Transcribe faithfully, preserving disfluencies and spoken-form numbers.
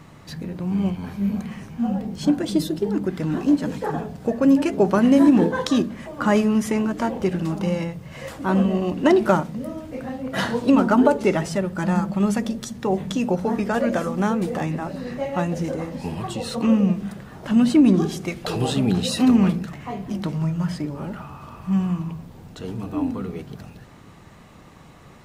ですけれども、うん、心配しすぎなくてもいいんじゃないかな。ここに結構晩年にも大きい海運線が立ってるので、あの何か今頑張ってらっしゃるからこの先きっと大きいご褒美があるだろうなみたいな感じで、マジですか、うん、楽しみにして楽しみにしてた方がいいんだ、うん、いいと思いますよ。うん、じゃあ今頑張るべきなんだ。